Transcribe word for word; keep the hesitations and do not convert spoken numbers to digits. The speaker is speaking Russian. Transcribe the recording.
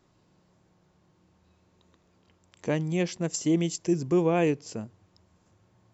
конечно все мечты сбываются